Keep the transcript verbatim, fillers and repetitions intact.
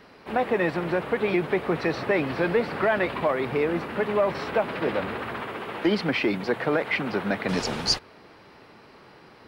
Mechanisms are pretty ubiquitous things, and this granite quarry here is pretty well stuffed with them. These machines are collections of mechanisms.